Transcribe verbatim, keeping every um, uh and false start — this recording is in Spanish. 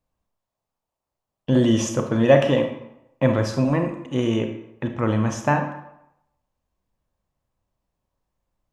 Listo, pues mira que en resumen, eh, el problema está